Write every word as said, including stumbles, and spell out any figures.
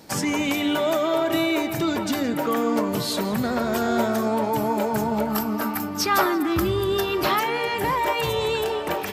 सिलोरी तुझको सुनाऊं, चांदनी ढल गई